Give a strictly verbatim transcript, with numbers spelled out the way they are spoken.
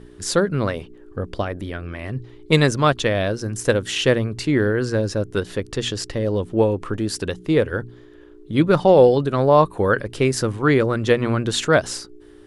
"Certainly," replied the young man, "inasmuch as, instead of shedding tears as at the fictitious tale of woe produced at a theatre, you behold in a law court a case of real and genuine distress.